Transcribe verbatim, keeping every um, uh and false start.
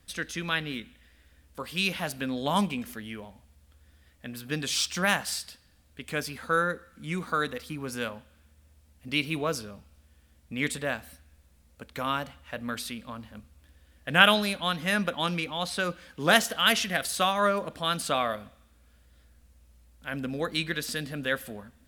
to my need, for he has been longing for you all and has been distressed because he heard you heard that he was ill. Indeed, he was ill, near to death, but God had mercy on him. And not only on him, but on me also, lest I should have sorrow upon sorrow. I am the more eager to send him, therefore,